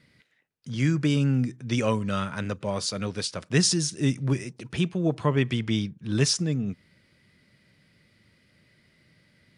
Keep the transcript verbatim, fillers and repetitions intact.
you being the owner and the boss and all this stuff, this is it, it, people will probably be listening